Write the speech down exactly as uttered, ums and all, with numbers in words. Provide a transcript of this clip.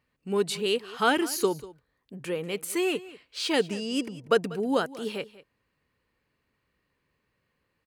مجھے ہر صبح ڈرینیج سے شدید بدبو آتی ہے۔